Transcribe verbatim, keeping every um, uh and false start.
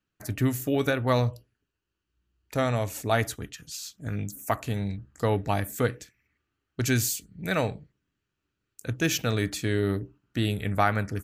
to do for that? Well, turn off light switches and fucking go by foot, which is, you know, additionally to being environmentally